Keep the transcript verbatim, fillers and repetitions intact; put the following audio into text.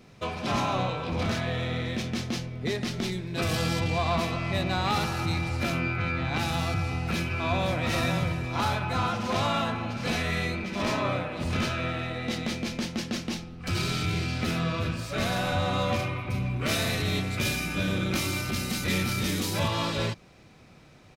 If you know all cannot keep something out or in, I've got one thing more to say. Keep yourself ready to move if you want to.